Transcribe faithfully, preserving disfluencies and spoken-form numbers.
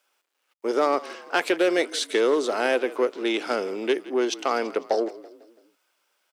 With our academic skills adequately honed, it was time to bolt